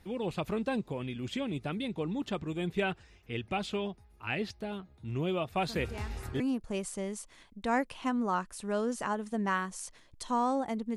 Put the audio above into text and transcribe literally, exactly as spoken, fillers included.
Burgos afrontan con ilusión y también con mucha prudencia el paso a esta nueva fase. Places, dark hemlocks rose out of the mass, tall and